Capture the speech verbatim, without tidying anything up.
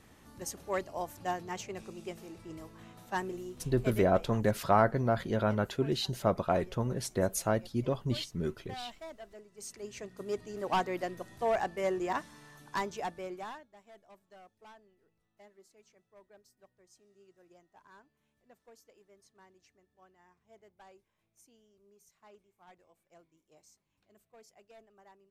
the support of the National Committee of Filipino Family. Die Bewertung der Frage nach ihrer natürlichen Verbreitung ist derzeit jedoch nicht möglich. Angie Abella, the head of the Plan and Research and Programs, Doctor Cindy Dolienta-Ang, and of course the Events Management Mona, headed by si Miss Heidi Fardo of L D S. And of course, again, maraming